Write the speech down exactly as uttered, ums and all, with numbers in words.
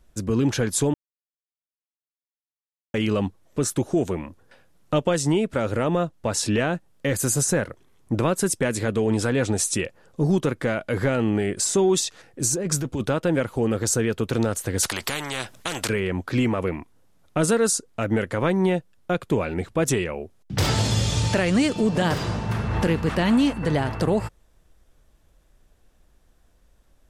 с былым чальцом Михаилом Пастуховым. А пазней праграма «Пасля СССР». двадцать пять гадоў незалежнасці. Гутарка Ганны Соусь з экс-дэпутатам Вярхоўнага Савету трынаццатага склікання Андрэем Клімавым. А зараз абмеркаванне актуальных падзеяў. Трайны удар. Тры пытанні для трох